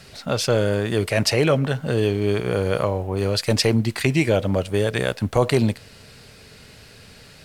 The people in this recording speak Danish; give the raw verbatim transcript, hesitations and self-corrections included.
Altså, jeg vil gerne tale om det, øh, og jeg vil også gerne tale med de kritikere, der måtte være der. Den pågældende